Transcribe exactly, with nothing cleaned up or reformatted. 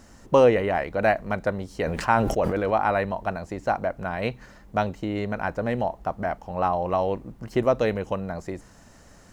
เปอร์ใหญ่ๆก็ได้มันจะมีเขียนข้างขวดไว้เลยว่าอะไรเหมาะกับหนังศีรษะแบบไหนบางทีมันอาจจะไม่เหมาะกับแบบของเราเราคิดว่าตัวเองเป็นคนหนังศีรษะ